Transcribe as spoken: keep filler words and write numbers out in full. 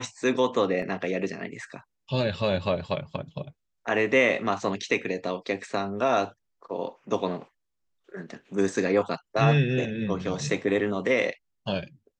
室ごとでなんかやるじゃないですか。はいはいはいはいはいはい。あれで、まあその来てくれたお客さんが、こう、どこの、なんていうのブースが良かっうんたって投うんうんうんうん。票してくれるので、はい。